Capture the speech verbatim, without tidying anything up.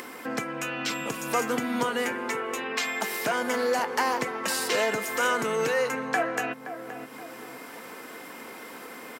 Fuck the money, I found a lie, I said I found a way.